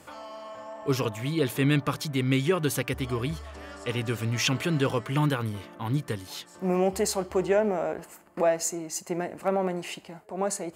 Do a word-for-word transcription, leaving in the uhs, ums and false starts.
Aujourd'hui, elle fait même partie des meilleures de sa catégorie. Elle est devenue championne d'Europe l'an dernier, en Italie. Me monter sur le podium, euh, ouais, c'était ma vraiment magnifique. Pour moi, ça a été